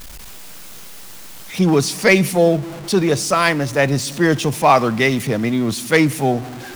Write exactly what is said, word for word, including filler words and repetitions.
He was faithful to the assignments that his spiritual father gave him, and he was faithful